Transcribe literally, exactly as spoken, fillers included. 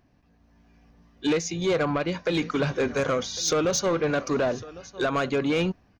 Le siguieron varias películas de terror solo sobrenatural, la mayoría